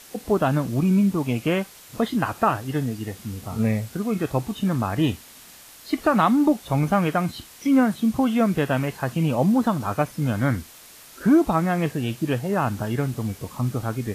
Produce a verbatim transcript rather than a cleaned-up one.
꽃보다는 우리 민족에게 훨씬 낫다 이런 얘기를 했습니다. 네. 그리고 이제 덧붙이는 말이 십사 남북 정상회담 십 주년 심포지엄 대담에 자신이 업무상 나갔으면은 그 방향에서 얘기를 해야 한다 이런 점을 또 강조하기도